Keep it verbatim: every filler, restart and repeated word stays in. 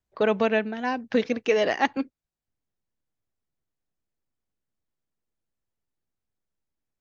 كرة بره الملعب غير كده لا.